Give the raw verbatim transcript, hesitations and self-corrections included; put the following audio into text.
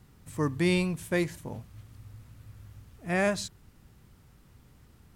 for being faithful. Ask